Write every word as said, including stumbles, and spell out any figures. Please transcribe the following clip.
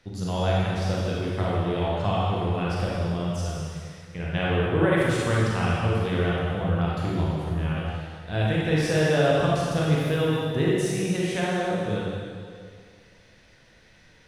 and all that kind of stuff that we've probably all caught over the last couple of months. And, you know, now we're, we're ready for springtime, hopefully around the corner, not too long from now. I think they said uh, Punxsutawney Phil did see his shadow, but